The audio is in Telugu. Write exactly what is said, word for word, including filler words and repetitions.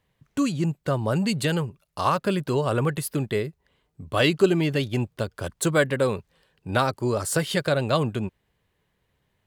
చుట్టూ ఇంతమంది జనం ఆకలితో అలమటిస్తుంటే బైకుల మీద ఇంత ఖర్చు పెట్టడం నాకు అసహ్యకరంగా ఉంటుంది.